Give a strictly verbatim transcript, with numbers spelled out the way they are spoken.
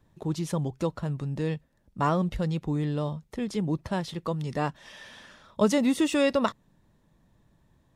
고지서 목격한 분들 마음 편히 보일러 틀지 못하실 겁니다. 어제 뉴스쇼에도 막